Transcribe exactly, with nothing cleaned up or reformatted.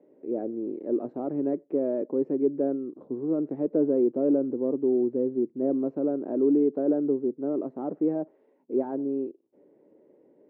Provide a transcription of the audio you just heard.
يعني الأسعار هناك كويسة جدًا، خصوصًا في حتة زي تايلاند برضه وزي فيتنام مثلًا، قالوا لي تايلاند وفيتنام الأسعار فيها يعني